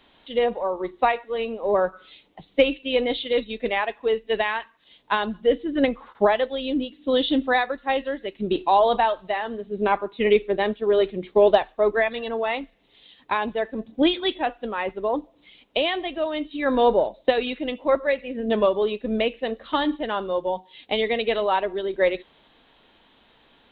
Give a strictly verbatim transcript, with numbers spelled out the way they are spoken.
initiative or recycling or a safety initiative, you can add a quiz to that. Um, this is an incredibly unique solution for advertisers. It can be all about them. This is an opportunity for them to really control that programming in a way. Um, they're completely customizable, and they go into your mobile. So you can incorporate these into mobile. You can make them content on mobile, and you're going to get a lot of really great experience.